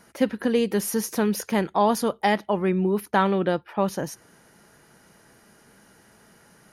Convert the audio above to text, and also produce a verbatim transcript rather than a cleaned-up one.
Typically, the systems can also add or remove downloader processes.